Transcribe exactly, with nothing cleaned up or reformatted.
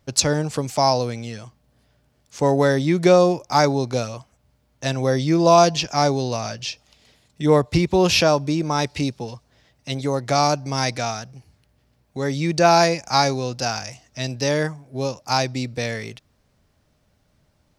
return from following you. For where you go, I will go, and where you lodge, I will lodge. Your people shall be my people, and your God my God. Where you die, I will die, and there will I be buried.